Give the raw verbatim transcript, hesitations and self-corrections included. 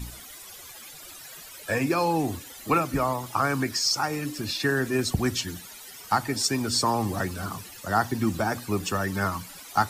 Hey, yo, what up, y'all? I am excited to share this with you. I could sing a song right now. Like, I could do backflips right now. I